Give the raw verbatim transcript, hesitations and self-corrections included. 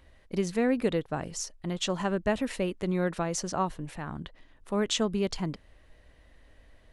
It is very good advice, and it shall have a better fate than your advice has often found, for it shall be attended.